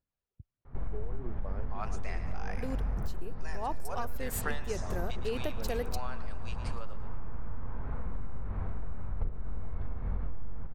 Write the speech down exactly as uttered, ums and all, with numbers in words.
On standby. Durci, box office iत्यत्र एतत् चलच्चित्रम्